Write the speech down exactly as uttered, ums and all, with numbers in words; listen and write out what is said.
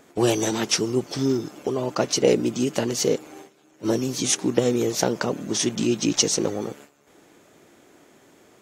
when I'm at you, Uno catch the immediate and say, Maninji school dime and Sanka Busu D G chess and a woman.